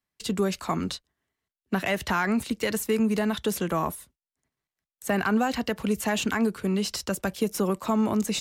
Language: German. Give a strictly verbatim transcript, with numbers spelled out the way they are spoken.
durchkommt. Nach elf Tagen fliegt er deswegen wieder nach Düsseldorf. Sein Anwalt hat der Polizei schon angekündigt, dass Bakir zurückkommen und sich